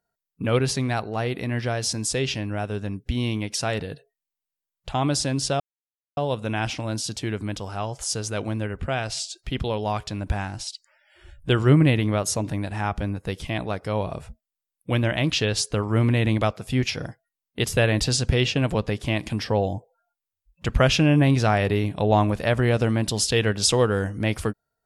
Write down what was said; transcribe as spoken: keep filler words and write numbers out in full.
noticing that light, energized sensation rather than being excited. Thomas Insel of the National Institute of Mental Health says that when they're depressed, people are locked in the past. They're ruminating about something that happened that they can't let go of. When they're anxious, they're ruminating about the future. It's that anticipation of what they can't control. Depression and anxiety, along with every other mental state or disorder, make for